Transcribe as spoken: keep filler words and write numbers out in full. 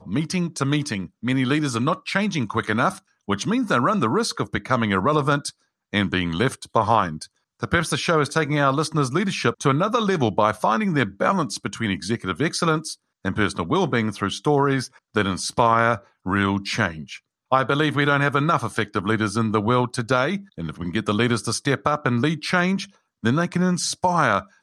meeting to meeting. Many leaders are not changing quick enough, which means they run the risk of becoming irrelevant and being left behind. The Pepster Show is taking our listeners' leadership to another level by finding their balance between executive excellence and personal well-being through stories that inspire real change. I believe we don't have enough effective leaders in the world today, and if we can get the leaders to step up and lead change, then they can inspire